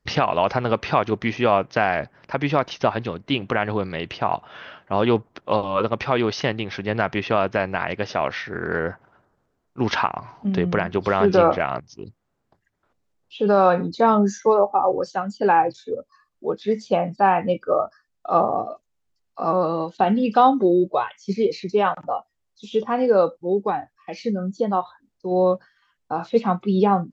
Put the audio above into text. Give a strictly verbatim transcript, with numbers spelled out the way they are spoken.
票，然后他那个票就必须要在他必须要提早很久订，不然就会没票。然后又呃那个票又限定时间段，必须要在哪一个小时入场，对，不然嗯，就不让进这是的，样子。是的，你这样说的话，我想起来是我之前在那个呃呃梵蒂冈博物馆，其实也是这样的，就是它那个博物馆还是能见到很多呃非常不一样